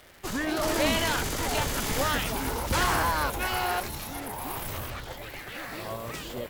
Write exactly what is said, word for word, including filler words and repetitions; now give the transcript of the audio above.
Man up! Get the blind! Ah! Oh shit.